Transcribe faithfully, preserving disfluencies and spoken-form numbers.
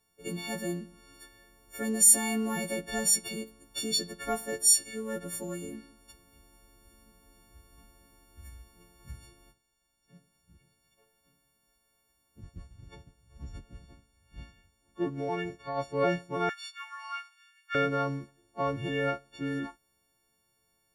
in heaven, for in the same way they persecuted the prophets who were before you. Good morning, Pathway. My name's Stuart, and um, I'm here to